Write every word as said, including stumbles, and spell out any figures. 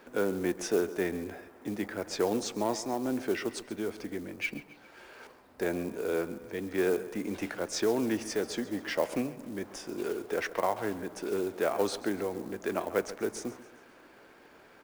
äh, mit äh, den Integrationsmaßnahmen für schutzbedürftige Menschen. Denn äh, wenn wir die Integration nicht sehr zügig schaffen, mit äh, der Sprache, mit äh, der Ausbildung, mit den Arbeitsplätzen,